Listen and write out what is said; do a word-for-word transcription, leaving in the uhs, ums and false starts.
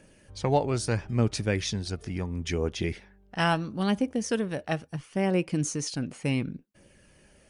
So what was the motivations of the young Georgie? Um, well, I think there's sort of a, a fairly consistent theme.